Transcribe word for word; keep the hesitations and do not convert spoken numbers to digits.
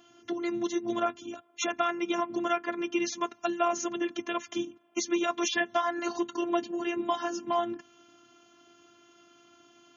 तूने मुझे गुमराह किया, शैतान ने यहाँ गुमराह करने की निस्बत अल्लाह अज़्ज़ व जल की तरफ की। इसमें या तो शैतान ने खुद को मजबूर महज मान